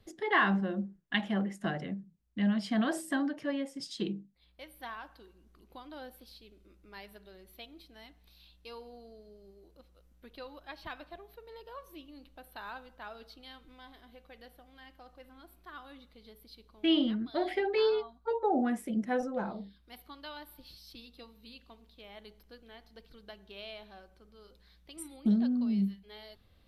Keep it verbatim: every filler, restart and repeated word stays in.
esperava aquela história. Eu não tinha noção do que eu ia assistir. Exato. Quando eu assisti mais adolescente, né? Eu. Porque eu achava que era um filme legalzinho que passava e tal. Eu tinha uma recordação, né? Aquela coisa nostálgica de assistir com a minha Sim, um mãe e filme tal. comum, assim, casual. Mas quando eu assisti, que eu vi como que era e tudo, né? Tudo aquilo da guerra, tudo. Tem muita coisa, Sim. né?